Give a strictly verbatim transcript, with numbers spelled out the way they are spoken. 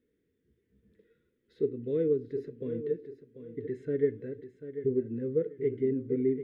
So the boy was disappointed. He decided that he would never again believe